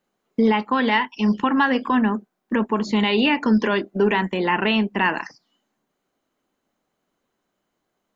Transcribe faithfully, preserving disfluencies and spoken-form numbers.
La cola, en forma de cono, proporcionaría control durante la reentrada.